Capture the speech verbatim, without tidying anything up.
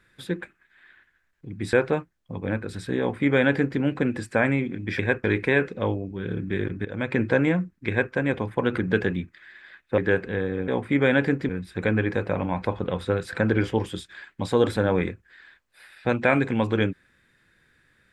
نفسك البيساتا او بيانات اساسيه، وفي بيانات انت ممكن تستعيني بشهات شركات او ب- ب- باماكن تانية، جهات تانية توفر لك الداتا دي. فدات آه، وفي بيانات انت سكندري داتا على ما اعتقد، او سكندري ريسورسز، مصادر ثانويه. فانت عندك المصدرين.